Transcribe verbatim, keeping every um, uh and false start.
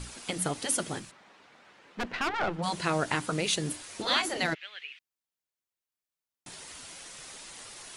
and self-discipline. The power of willpower affirmations lies in their ability